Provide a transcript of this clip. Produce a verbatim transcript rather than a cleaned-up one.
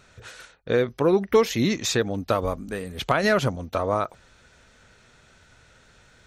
eh, productos y se montaba en España o se montaba